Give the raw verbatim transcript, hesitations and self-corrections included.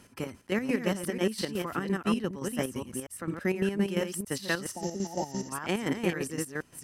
They're your destination for unbeatable savings, from premium gifts to show and irresistible